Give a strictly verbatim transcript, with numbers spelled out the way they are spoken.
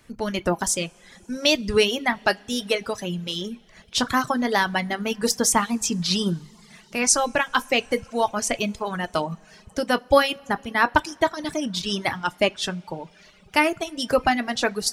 po nito kasi midway ng pagtigil ko kay May, tsaka ko nalaman na may gusto sa akin si Jean. Kaya sobrang affected po ako sa info na to, to the point na pinapakita ko na kay Jean ang affection ko, kahit na hindi ko pa naman siya gusto